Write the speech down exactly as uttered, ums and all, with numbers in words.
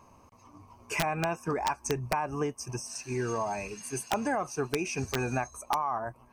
Kenneth reacted badly to the steroids, is under observation for the next hour.